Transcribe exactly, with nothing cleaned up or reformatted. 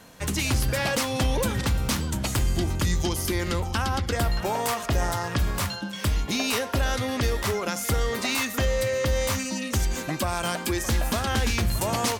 Te espero, porque você não abre a porta e entra no meu coração de vez. Para com esse vai e volta.